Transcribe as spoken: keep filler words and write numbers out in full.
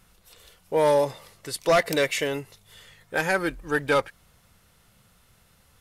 well, this black connection, I have it rigged up